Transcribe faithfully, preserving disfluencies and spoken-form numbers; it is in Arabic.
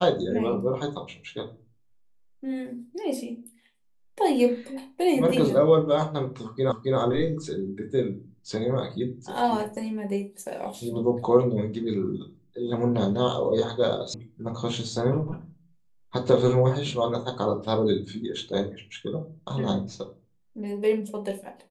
عادي يعني ما نعم. براحتها مش مشكلة. مم. ماشي. طيب، المركز بنديها. الأول بقى احنا متفقين متفقين عليه، الديتيل سينما أكيد اه، أكيد. السينما ديت بصراحة. نجيب البوب كورن ونجيب ال- الليمون نعناع أو أي حاجة نخش السينما. حتى لو فيلم وحش نقعد نضحك على الهبل اللي فيه قشطة يعني مش مشكلة. احنا مم. عادي سوا. بالنسبة لي مفضل فعلا.